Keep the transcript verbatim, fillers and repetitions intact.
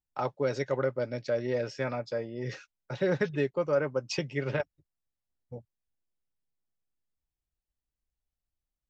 आपको ऐसे कपड़े पहनने चाहिए, ऐसे आना चाहिए। अरे देखो तुम्हारे बच्चे गिर रहे हैं।